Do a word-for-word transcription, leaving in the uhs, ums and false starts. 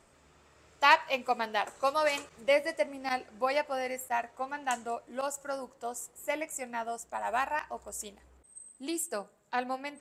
Tap en comandar. Como ven, desde terminal voy a poder estar comandando los productos seleccionados para barra o cocina. Listo. Al momento